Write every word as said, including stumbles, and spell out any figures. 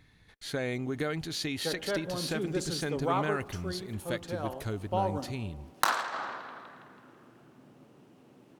saying we're going to see check, sixty check, to seventy percent of Americans infected with COVID nineteen.